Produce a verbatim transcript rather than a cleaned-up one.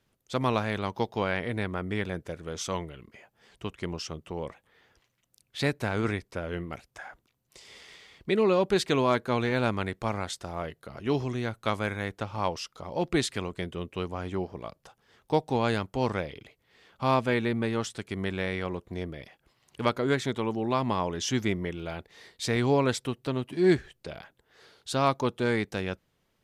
Samalla heillä on koko ajan enemmän mielenterveysongelmia. Tutkimus on tuore. Setä yrittää ymmärtää. Minulle opiskeluaika oli elämäni parasta aikaa. Juhlia, kavereita, hauskaa. Opiskelukin tuntui vain juhlalta. Koko ajan poreili. Haaveilimme jostakin, mille ei ollut nimeä. Ja vaikka yhdeksänkymmentäluvun lama oli syvimmillään, se ei huolestuttanut yhtään. Saako töitä ja